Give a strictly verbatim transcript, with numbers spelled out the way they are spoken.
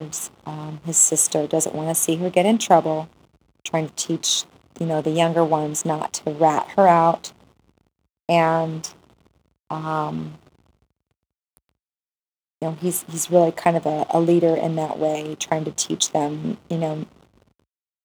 um, his sister doesn't want to see her get in trouble, trying to teach, you know, the younger ones not to rat her out. And, um, you know, he's he's really kind of a, a leader in that way, trying to teach them, you know,